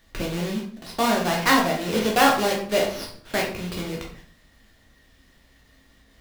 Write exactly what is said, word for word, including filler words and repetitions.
opinion, as far as I have any, is about like this, Frank continued.